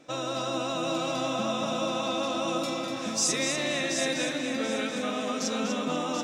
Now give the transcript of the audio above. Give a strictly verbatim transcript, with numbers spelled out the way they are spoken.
Seneden bir kaza